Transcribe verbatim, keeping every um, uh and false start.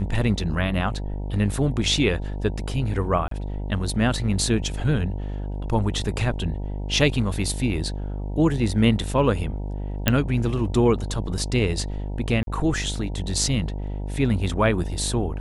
Paddington ran out and informed Bashir that the king had arrived and was mounting in search of Herne, upon which the captain, shaking off his fears, ordered his men to follow him, and opening the little door at the top of the stairs, began cautiously to descend, feeling his way with his sword.